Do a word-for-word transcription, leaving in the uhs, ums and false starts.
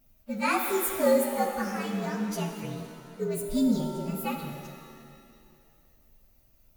The Vasseys closed up behind young Geoffrey, who was pinioned in a second.